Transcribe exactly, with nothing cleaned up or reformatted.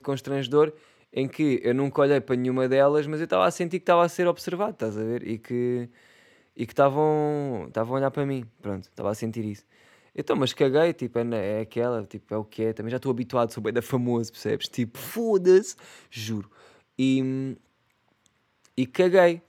constrangedor em que eu nunca olhei para nenhuma delas, mas eu estava a sentir que estava a ser observado, estás a ver? E que e que estavam estavam a olhar para mim, pronto, estava a sentir isso. Então, mas caguei, tipo, é, é aquela, tipo, é o que é, também já estou habituado, sou bem da famoso, percebes? Tipo, foda-se, juro. E, e caguei,